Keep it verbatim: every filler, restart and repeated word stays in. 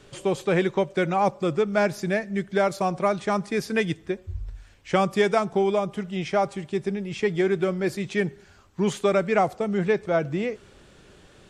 Ağustos'ta helikopterine atladı. Mersin'e nükleer santral şantiyesine gitti. Şantiyeden kovulan Türk İnşaat Şirketi'nin işe geri dönmesi için Ruslara bir hafta mühlet verdiği